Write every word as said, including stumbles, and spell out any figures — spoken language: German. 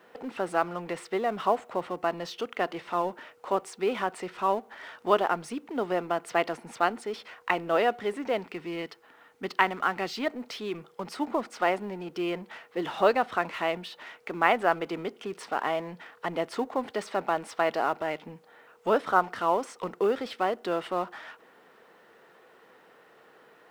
Versammlung des Wilhelm-Hauf-Chorverbandes Stuttgart e V, kurz W H C V, wurde am siebten November zweitausendzwanzig ein neuer Präsident gewählt. Mit einem engagierten Team und zukunftsweisenden Ideen will Holger Frank Heimsch gemeinsam mit den Mitgliedsvereinen an der Zukunft des Verbands weiterarbeiten. Wolfram Kraus und Ulrich Walddörfer